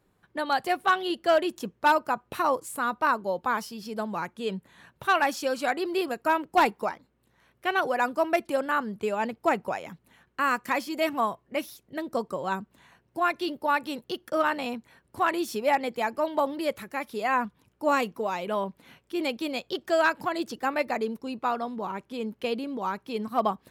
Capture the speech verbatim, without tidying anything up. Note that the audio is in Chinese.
那么这放逸膏你一包甲泡三百五百 C C 拢无要紧，泡来烧烧啉啉，会感怪怪。敢若有人讲要着哪毋着，安尼怪怪啊！啊，开始咧吼咧软糊糊啊，赶紧赶紧，一个安尼，看你是要安尼，定讲蒙你的头壳起啊，怪怪咯。紧诶紧诶，一个啊，看你一工要甲啉几包拢无要紧，加啉无要紧，好无？